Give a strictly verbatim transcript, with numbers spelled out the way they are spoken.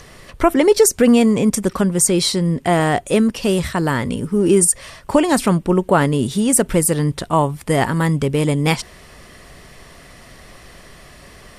Prof, let me just bring in into the conversation uh, M K Khalani, who is calling us from Polokwane. He is a president of the Amandebele National